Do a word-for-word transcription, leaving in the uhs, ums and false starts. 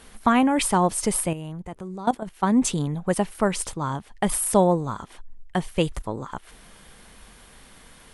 confine ourselves to saying that the love of Fun Teen was a first love, a soul love, a faithful love.